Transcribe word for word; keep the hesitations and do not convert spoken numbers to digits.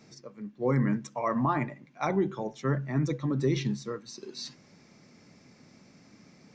of employment are mining, agriculture, and accommodation services.